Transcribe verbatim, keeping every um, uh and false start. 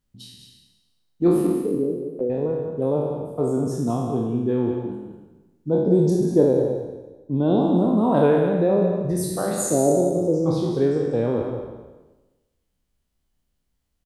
E eu fiquei olhando pra ela, e ela fazendo sinal para mim, eu não acredito que era. Não, não, não, era a irmã dela disfarçada para fazer uma surpresa para ela.